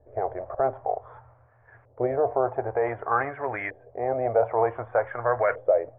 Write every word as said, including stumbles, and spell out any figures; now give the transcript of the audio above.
accounting principles. Please refer to today's earnings release and the investor relations section of our website